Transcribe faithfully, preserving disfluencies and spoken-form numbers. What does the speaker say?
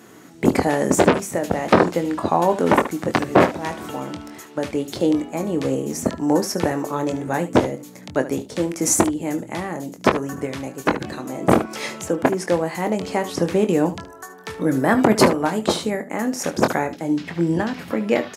because he said that he didn't call those people to his platform, but they came anyways, most of them uninvited, but they came to see him and to leave their negative comments. So please go ahead and catch the video. Remember to like, share, and subscribe, and do not forget